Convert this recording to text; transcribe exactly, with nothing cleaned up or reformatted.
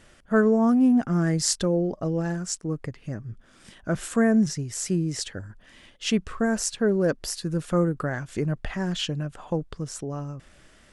Her longing eyes stole a last look at him. A frenzy seized her. She pressed her lips to the photograph in a passion of hopeless love.